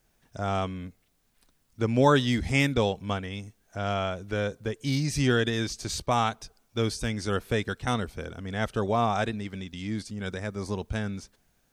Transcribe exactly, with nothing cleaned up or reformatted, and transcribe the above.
Um, the more you handle money, uh, the the easier it is to spot those things that are fake or counterfeit. I mean, after a while, I didn't even need to use, you know, they had those little pens